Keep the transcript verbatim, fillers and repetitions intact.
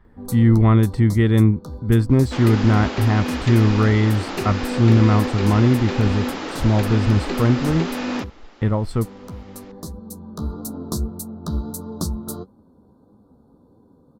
you wanted to get in business, you would not have to raise obscene amounts of money because it's small business friendly. It also